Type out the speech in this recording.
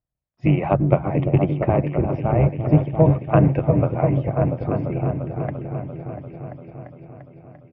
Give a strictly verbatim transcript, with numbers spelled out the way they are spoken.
Sie hat Bereitwilligkeit gezeigt, sich auch andere Bereiche anzusehen.